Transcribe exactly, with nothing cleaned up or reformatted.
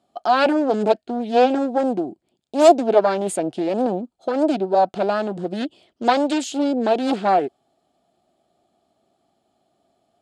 ಆರು ಒಂಬತ್ತು ಏಳು ಒಂದು ಈ ದೂರವಾಣಿ ಸಂಖ್ಯೆಯನ್ನು ಹೊಂದಿರುವ ಫಲಾನುಭವಿ ಮಂಜುಶ್ರೀ ಮರಿಹಾಳ್